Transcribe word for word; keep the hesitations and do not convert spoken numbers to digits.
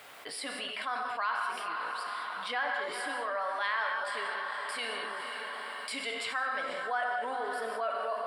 who become prosecutors, judges who are allowed to, to, to determine what rules and what